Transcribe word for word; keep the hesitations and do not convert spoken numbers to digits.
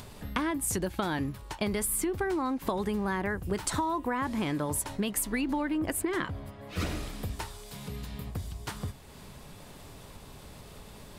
adds to the fun. And a super long folding ladder with tall grab handles makes reboarding a snap.